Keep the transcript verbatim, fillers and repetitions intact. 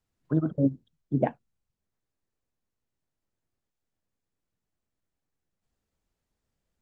不用太一点。